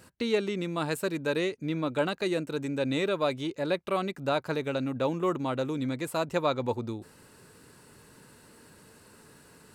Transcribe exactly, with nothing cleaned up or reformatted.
ಪಟ್ಟಿಯಲ್ಲಿ ನಿಮ್ಮ ಹೆಸರಿದ್ದರೆ, ನಿಮ್ಮ ಗಣಕಯಂತ್ರದಿಂದ ನೇರವಾಗಿ ಎಲೆಕ್ಟ್ರಾನಿಕ್ ದಾಖಲೆಗಳನ್ನು ಡೌನ್ಲೋಡ್ ಮಾಡಲು ನಿಮಗೆ ಸಾಧ್ಯವಾಗಬಹುದು.